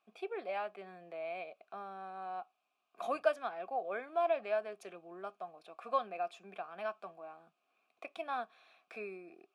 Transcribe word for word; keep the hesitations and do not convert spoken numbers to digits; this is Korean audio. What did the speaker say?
팁을 내야 되는데 어, 거기까지만 알고 얼마를 내야 될지를 몰랐던 거죠. 그건 내가 준비를 안 해갔던 거야. 특히나 그